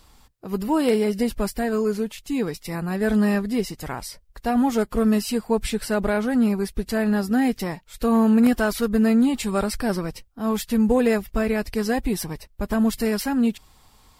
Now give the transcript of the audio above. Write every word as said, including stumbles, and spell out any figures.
Вдвое я здесь поставил из учтивости, а, наверное, в десять раз. К тому же, кроме сих общих соображений, вы специально знаете, что мне-то особенно нечего рассказывать, а уж тем более в порядке записывать, потому что я сам ничего...